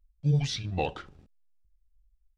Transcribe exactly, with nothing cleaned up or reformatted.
Busimak.